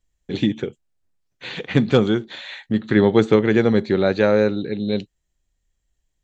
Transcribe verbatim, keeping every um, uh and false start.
Delitos. Entonces, mi primo, pues todo creyendo, metió la llave al- en el